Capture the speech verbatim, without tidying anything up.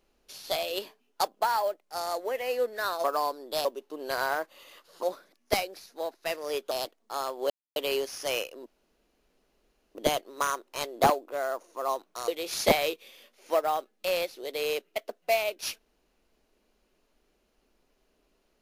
say about uh where are you now from the Bitunar for thanks for family that uh where do you say that mom and daughter from uh, where they say from is with a Peter Page